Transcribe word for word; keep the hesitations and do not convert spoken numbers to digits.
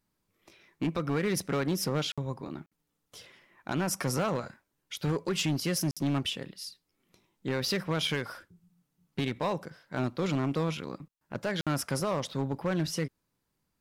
Мы поговорили с проводницей вашего вагона. Она сказала, что вы очень тесно с ним общались. И во всех ваших перепалках она тоже нам доложила. А также она сказала, что вы буквально всех